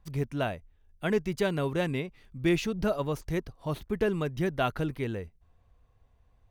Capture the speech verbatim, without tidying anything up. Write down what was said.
घेतलाय आणि तिच्या नवऱ्याने बेशुद्ध अवस्थेत हॉस्पिटलमध्ये दाखल केलंय.